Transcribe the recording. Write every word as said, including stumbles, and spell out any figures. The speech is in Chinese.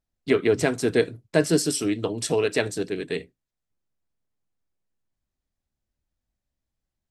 有有这样子对，但是是属于浓稠的这样子，对不对？